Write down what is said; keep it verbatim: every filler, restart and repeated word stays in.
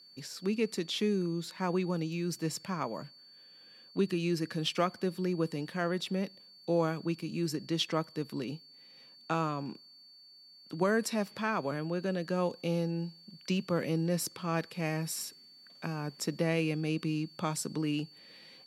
We get to choose how we want to use this power. We could use it constructively with encouragement, or we could use it destructively. Um, words have power, and we're going to go in deeper in this podcast uh, today and maybe possibly